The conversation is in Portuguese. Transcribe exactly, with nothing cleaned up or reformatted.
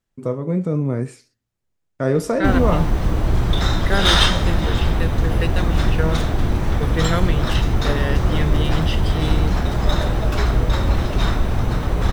Não tava aguentando mais. Aí eu saí de Cara, lá. cara, eu te entendo, eu te entendo perfeitamente, ó. Porque realmente, é, tem ambiente que